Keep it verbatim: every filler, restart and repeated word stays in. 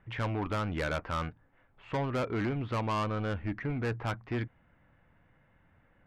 çamurdan yaratan, sonra ölüm zamanını hüküm ve takdir